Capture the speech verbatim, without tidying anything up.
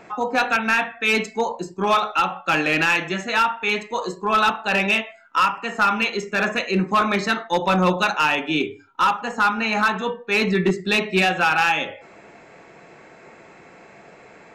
आपको क्या करना है, पेज को स्क्रॉल अप कर लेना है। जैसे आप पेज को स्क्रॉल अप करेंगे आपके सामने इस तरह से इंफॉर्मेशन ओपन होकर आएगी। आपके सामने यहाँ जो पेज डिस्प्ले किया जा रहा है